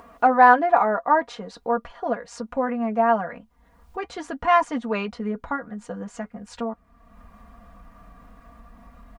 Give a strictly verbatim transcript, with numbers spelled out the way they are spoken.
Around it are arches or pillars supporting a gallery, which is the passageway to the apartments of the second story.